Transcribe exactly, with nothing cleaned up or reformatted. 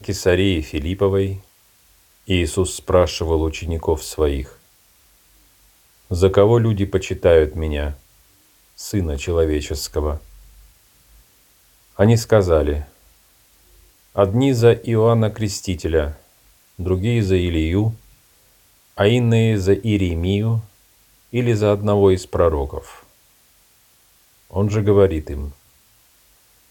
Кесарии Филипповой Иисус спрашивал учеников своих: «За кого люди почитают Меня, Сына Человеческого?» Они сказали: «Одни за Иоанна Крестителя, другие за Илию, а иные за Иеремию или за одного из пророков». Он же говорит им: